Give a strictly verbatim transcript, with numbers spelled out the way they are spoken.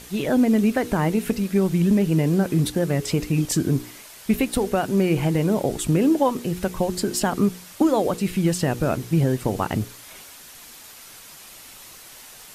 Men alligevel dejligt, fordi vi var vilde med hinanden og ønskede at være tæt hele tiden. Vi fik to børn med halvandet års mellemrum efter kort tid sammen, ud over de fire særbørn, vi havde i forvejen.